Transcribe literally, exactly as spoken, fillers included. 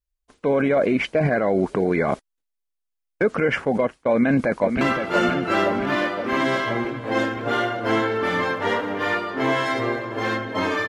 traktorja és teherautója. Ökrös fogattal mentek a mentek a mentek a mentek a